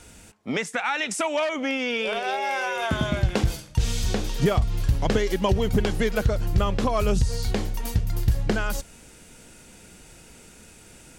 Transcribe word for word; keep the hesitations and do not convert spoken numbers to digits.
Mister Alex Awobi. Yeah. yeah, I baited my whip in the vid like a. Now I'm Carlos. Now.